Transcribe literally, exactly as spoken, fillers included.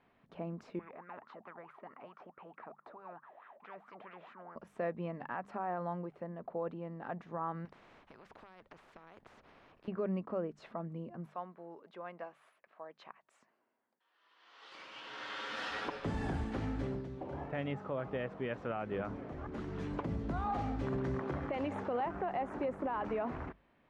came to a match at the recent A T P Cup Tour, dressed in traditional Serbian attire along with an accordion, a drum. It was quite a sight. Igor Nikolic from the ensemble joined us for a chat. Tenisko leto S B S radio. Tenisko leto S B S radio.